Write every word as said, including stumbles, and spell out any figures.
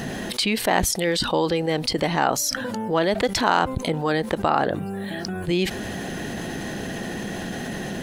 two fasteners holding them to the house, one at the top and one at the bottom. Leave